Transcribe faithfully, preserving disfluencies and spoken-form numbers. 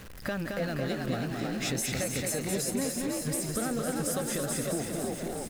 כאן אלן ריפמן, ששיחק את סוורוס סנייפ, וסיפרה לו את הסוף של הסיפור.